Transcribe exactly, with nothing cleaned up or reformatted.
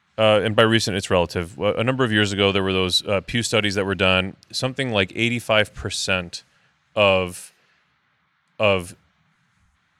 uh, and by recent, it's relative. A number of years ago, there were those uh, Pew studies that were done. Something like eighty-five percent of of